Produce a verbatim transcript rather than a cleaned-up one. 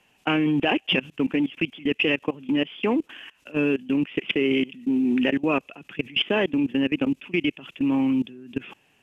un D A C, donc un dispositif d'appui à la coordination. Euh, donc c'est, c'est, la loi a prévu ça, et donc vous en avez dans tous les départements de, de France.